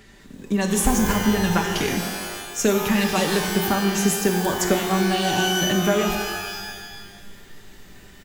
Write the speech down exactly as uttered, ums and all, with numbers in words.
You know, this hasn't happened in a vacuum. So we kind of like look at the family system, what's going on there, and, and very often